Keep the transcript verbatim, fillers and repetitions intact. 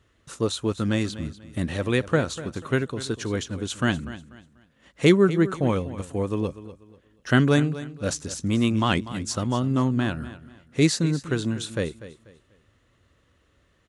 breathless with amazement and heavily oppressed with the critical situation of his friend. Hayward recoiled before the look. Trembling lest this meaning might, in some unknown manner, hasten the prisoner's fate.